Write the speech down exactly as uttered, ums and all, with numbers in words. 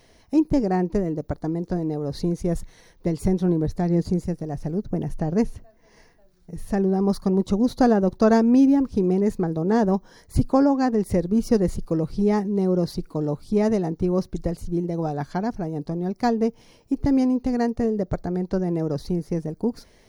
e integrante del Departamento de Neurociencias del Centro Universitario de Ciencias de la Salud. Buenas tardes. Saludamos con mucho gusto a la doctora Miriam Jiménez Maldonado, psicóloga del Servicio de Psicología Neuropsicología del antiguo Hospital Civil de Guadalajara, Fray Antonio Alcalde, y también integrante del Departamento de Neurociencias del C U C S.